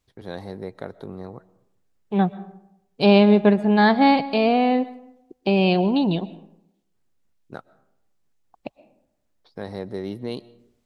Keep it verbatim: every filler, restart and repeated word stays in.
Personajes de Cartoon Network. No. Eh, mi personaje es eh, un niño. No. Personajes de Disney.